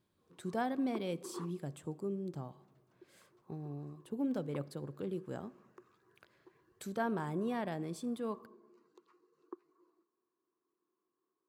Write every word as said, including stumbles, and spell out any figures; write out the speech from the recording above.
두다르멜의 지위가 조금 더 어, 조금 더 매력적으로 끌리고요. 두다마니아라는 신조어